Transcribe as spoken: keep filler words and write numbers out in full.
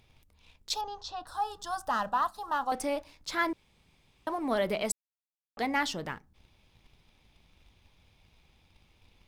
چنین چک‌هایی جز در برخی مقاطع چند مورد استفاده نشدند.